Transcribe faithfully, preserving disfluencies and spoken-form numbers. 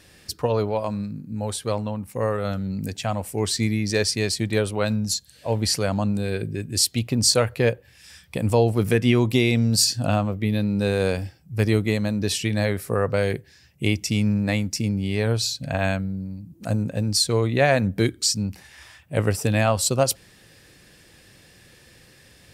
It's probably what I'm most well known for, um, the Channel four series, S E S Who Dares Wins. Obviously, I'm on the, the, the speaking circuit, get involved with video games. Um, I've been in the video game industry now for about eighteen, nineteen years. Um, and, and so, yeah, and books and everything else. So that's